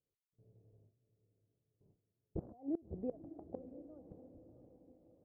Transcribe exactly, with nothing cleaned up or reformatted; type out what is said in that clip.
салют сбер спокойной ночи